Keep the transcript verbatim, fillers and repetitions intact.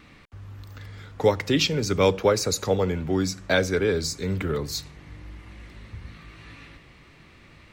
Coactation is about twice as common in boys as it is in girls.